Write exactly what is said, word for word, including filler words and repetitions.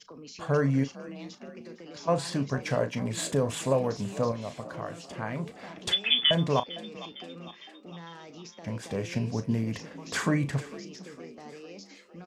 per use. Because supercharging is still slower than filling up a car's tank, and charging station would need three to